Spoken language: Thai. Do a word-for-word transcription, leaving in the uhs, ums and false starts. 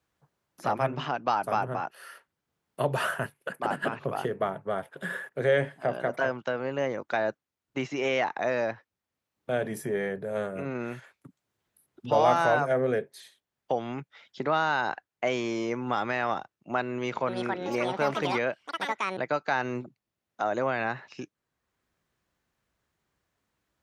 สามพัน บาท บาท บาท บาท อ๋อ บาท บาท บาท โอบ า เค ท บาท บาท โอเค คเออ รับ เติม ๆ ๆ เติมเรื่อย ๆ อยู่ไกล ดี ซี เอ อะ เออ เออ ดี ซี เอ เออ อืม เพราะว่า dollar cost average ผมคิดว่า ไอ้หมาแมวอะ มันมีค มัน นมีคน เลี้ยง เลี้ยง เพิ่ เพิ่ ม ม ข ึ้ น เย ขึ้นเย อะ อะ แล้วก็การ แล้วก็การ เอ่อ เรียกว่าไรนะ ท